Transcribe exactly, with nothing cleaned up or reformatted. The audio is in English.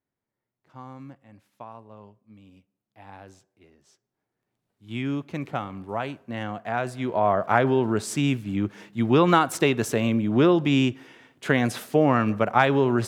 Come and follow me as is. You can come right now as you are. I will receive you. You will not stay the same. You will be transformed, but I will